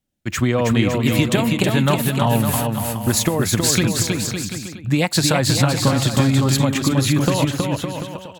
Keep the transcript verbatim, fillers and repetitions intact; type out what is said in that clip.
which we all need. If you don't get enough of restorative sleep, the exercise is not going to do you as much good as you thought.